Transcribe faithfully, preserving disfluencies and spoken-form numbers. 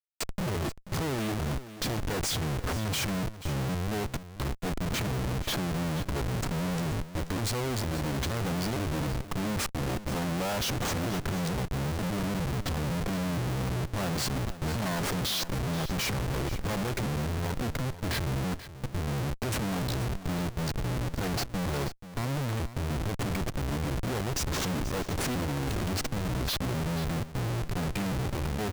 clearly take that sort of passion and work to change there's always a little time, there's a little bit of grief and loss of Philippines privacy office I'm looking at the conclusion different ones things yeah, what's the feeling like the feeling just